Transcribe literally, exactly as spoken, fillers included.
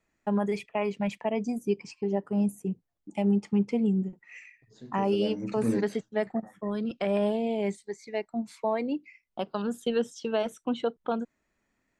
É uma das praias mais paradisíacas que eu já conheci. É muito, muito linda. Com certeza, lá é Aí, muito pô, se bonito. você tiver com fone, é, se você tiver com fone, é como se você estivesse com Chopin.